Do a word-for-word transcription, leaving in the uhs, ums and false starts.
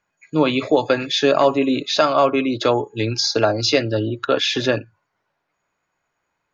诺伊霍芬是奥地利上奥地利州林茨兰县的一个市镇。